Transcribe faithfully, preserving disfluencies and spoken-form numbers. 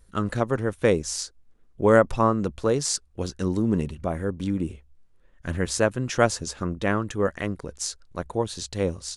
uncovered her face, whereupon the place was illuminated by her beauty, and her seven tresses hung down to her anklets like horses' tails.